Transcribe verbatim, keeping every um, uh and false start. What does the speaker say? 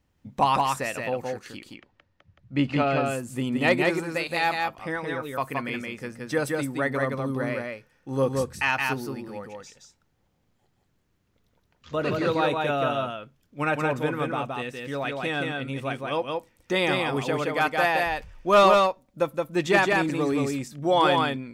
box set of Ultra Q. Because the negatives that they have apparently are fucking amazing, because just the regular Blu-ray looks absolutely gorgeous. But if you're like, uh, when I told Venom about this, if you're like him, and he's like, well, damn, I wish I would have got that. Well, the the Japanese release, one,